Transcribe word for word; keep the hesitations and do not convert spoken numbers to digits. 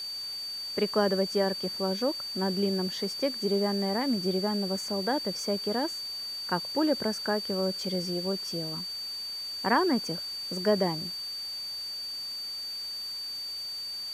Прикладывать яркий флажок на длинном шесте к деревянной раме деревянного солдата всякий раз, как пуля проскакивала через его тело. Ран этих с годами